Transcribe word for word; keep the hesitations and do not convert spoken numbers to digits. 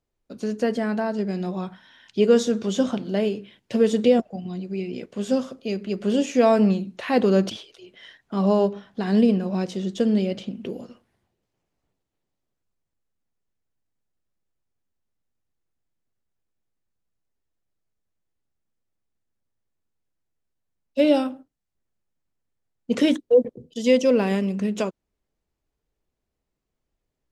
在在加拿大这边的话，一个是不是很累，特别是电工啊，也也也不是很也也不是需要你太多的体力。然后蓝领的话，其实挣的也挺多的。对呀，你可以直接直接就来呀，你可以找。